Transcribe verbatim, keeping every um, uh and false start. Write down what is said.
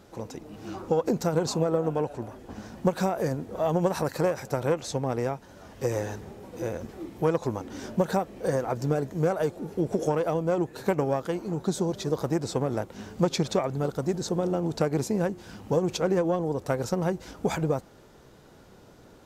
kulantay oo inta reer Soomaaliland ma la kulma marka een ama madaxda kale xitaa reer Soomaaliya een way la kulmaan marka Cabdimaalik meel ay ku qoray ama meel uu ka dhawaaqay inuu ka soo horjeedo qadiyada Soomaaliland ma jirto Cabdimaalik qadiyada Soomaaliland uu taageersan yahay waanu jecel yahay waanu wada taageersanahay wax dhibaat